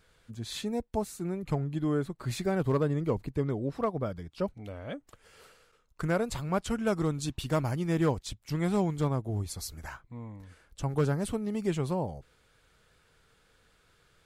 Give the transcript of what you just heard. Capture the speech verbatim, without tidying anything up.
이제 시내버스는 경기도에서 그 시간에 돌아다니는 게 없기 때문에 오후라고 봐야 되겠죠? 네. 그날은 장마철이라 그런지 비가 많이 내려 집중해서 운전하고 있었습니다. 음. 정거장에 손님이 계셔서